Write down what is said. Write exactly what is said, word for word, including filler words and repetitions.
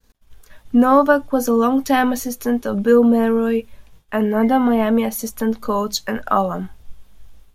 Novak was a long-time assistant of Bill Melroy, another Miami assistant coach and alum.